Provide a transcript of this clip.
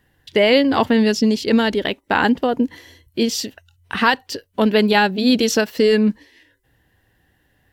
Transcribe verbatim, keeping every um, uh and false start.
stellen, auch wenn wir sie nicht immer direkt beantworten, ist, hat, und wenn ja, wie dieser Film